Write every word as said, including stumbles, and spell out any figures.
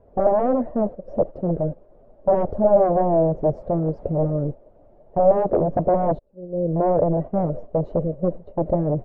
In the latter half of September, when autumnal rains and storms came on, and Margaret was obliged to remain more in the house than she had hitherto done,